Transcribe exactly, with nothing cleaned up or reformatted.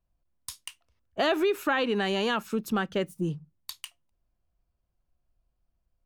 Every Friday na yam yam fruit market day.